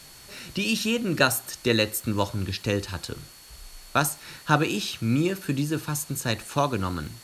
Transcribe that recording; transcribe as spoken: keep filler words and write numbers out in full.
die ich jedem Gast der letzten Wochen gestellt hatte. Was habe ich mir für diese Fastenzeit vorgenommen?